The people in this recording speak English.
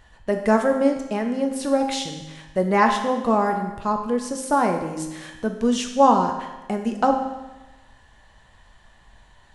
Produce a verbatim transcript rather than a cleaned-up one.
The government and the insurrection, the National Guard and popular societies, the bourgeois and the up